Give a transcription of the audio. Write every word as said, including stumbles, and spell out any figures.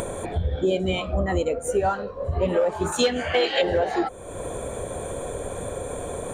tiene una dirección en lo eficiente, en lo eficiente.